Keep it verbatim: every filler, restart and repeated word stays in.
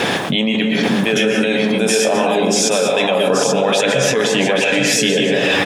You need to visit this, I'm going to link this thing up for some more seconds here so you guys can see it.